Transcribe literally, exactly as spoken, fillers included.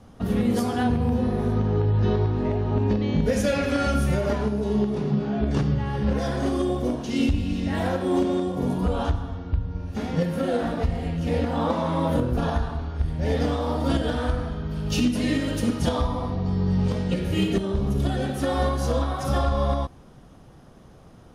Plus dans l'amour. Mais elle veut faire l'amour. L'amour pour qui? L'amour pour quoi? Elle veut avec, elle n'en veut pas. Elle en veut l'un qui dure tout le temps. Et puis d'autres de temps en temps.